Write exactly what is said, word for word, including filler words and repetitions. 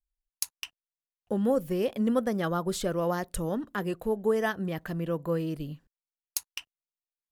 Ũmũthĩ nĩ mũthenya wa gũciarwo wa Tom agĩkũngũĩra mĩaka mĩrongo ĩĩrĩ.